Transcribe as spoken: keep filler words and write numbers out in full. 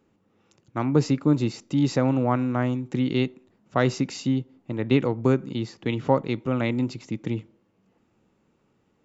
number sequence is T seven one nine three eight five six C and date of birth is twenty four April nineteen sixty three